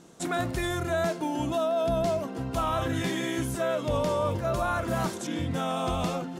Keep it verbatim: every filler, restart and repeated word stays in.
Mentir rebulo, Paris ego, que barra china.